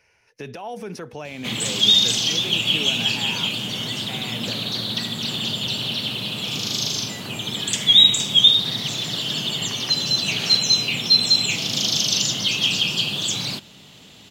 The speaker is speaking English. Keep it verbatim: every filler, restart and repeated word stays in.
The Dolphins are playing in Vegas. They're giving two and a half.